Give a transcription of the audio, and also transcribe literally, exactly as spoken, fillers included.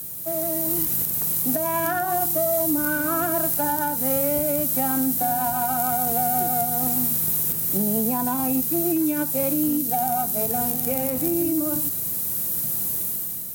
Da comarca de Chantal, niña naiciña querida de la que vimos